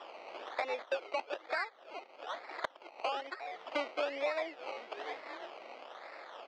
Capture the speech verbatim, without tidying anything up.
And it's just that, and he's been really